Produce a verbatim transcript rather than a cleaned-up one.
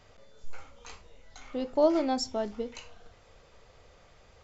приколы на свадьбе